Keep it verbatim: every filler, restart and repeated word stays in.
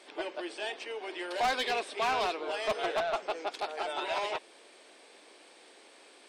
We'll present you with your finally got a smile out of it.